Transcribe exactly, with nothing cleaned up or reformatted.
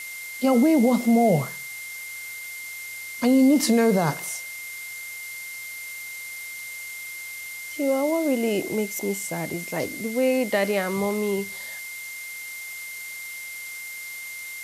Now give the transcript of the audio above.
You're way worth more. And you need to know that. Tiwa, what really makes me sad is like the way Daddy and Mommy